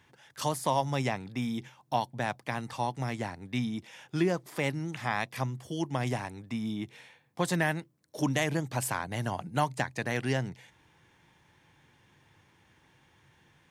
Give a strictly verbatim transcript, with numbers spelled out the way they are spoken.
เขาซ้อมมาอย่างดีออกแบบการทอล์กมาอย่างดีเลือกเฟ้นหาคำพูดมาอย่างดีเพราะฉะนั้นคุณได้เรื่องภาษาแน่นอนนอกจากจะได้เรื่อง